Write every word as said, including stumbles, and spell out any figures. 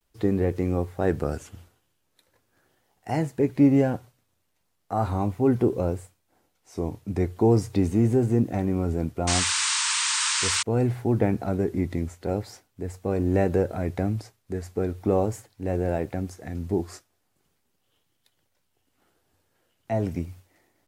in rating of fibers. As bacteria are harmful to us, so they cause diseases in animals and plants. They spoil food and other eating stuffs. They spoil leather items. They spoil clothes, leather items and books. Algae.